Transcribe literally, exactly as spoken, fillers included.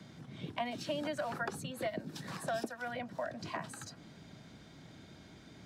and it changes over a season, so it's a really important test.